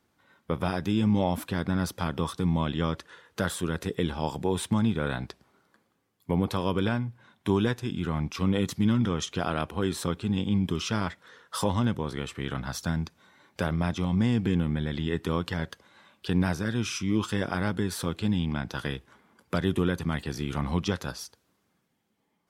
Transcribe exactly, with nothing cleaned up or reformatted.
و وعده معاف کردن از پرداخت مالیات در صورت الحاق به عثمانی دادند و متقابلاً دولت ایران چون اطمینان داشت که عرب‌های ساکن این دو شهر خواهان بازگشت به ایران هستند، در مجامع بین‌المللی ادعا کرد که نظر شیوخ عرب ساکن این منطقه برای دولت مرکزی ایران حجت است.